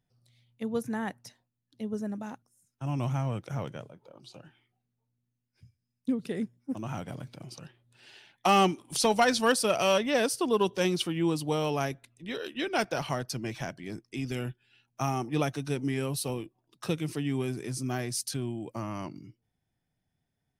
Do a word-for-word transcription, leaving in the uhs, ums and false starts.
It was not. It was in a box. I don't know how it, how it got like that. I'm sorry. Okay. I don't know how it got like that. I'm sorry. Um, so vice versa. Uh, yeah, it's the little things for you as well. Like you're you're not that hard to make happy either. Um, you like a good meal, so cooking for you is is nice to um